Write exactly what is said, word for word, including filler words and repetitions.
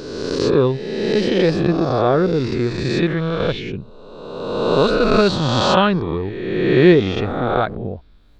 Still, it's entirely a question. What's the person behind the wheel?